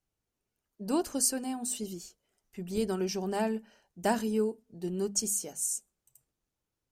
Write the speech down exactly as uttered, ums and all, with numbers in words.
D'autres sonnets ont suivi, publiés dans le journal Diário de Notícias.